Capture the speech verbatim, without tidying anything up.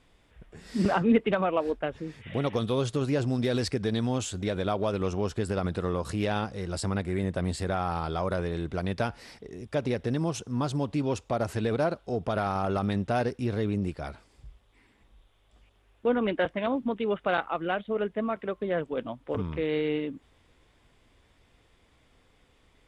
A mí me tira más la bota, sí. Bueno, con todos estos días mundiales que tenemos, Día del Agua, de los Bosques, de la Meteorología, eh, la semana que viene también será la Hora del Planeta. Eh, Katia, ¿tenemos más motivos para celebrar o para lamentar y reivindicar? Bueno, mientras tengamos motivos para hablar sobre el tema, creo que ya es bueno, porque... Mm.